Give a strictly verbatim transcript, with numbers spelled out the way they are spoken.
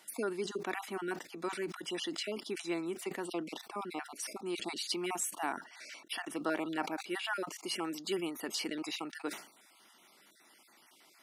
Akcję odwiedził parafię Matki Bożej Pocieszycielki w dzielnicy Casalbertone we wschodniej części miasta. Przed wyborem na papieża od tysiąc dziewięćset siedemdziesiątego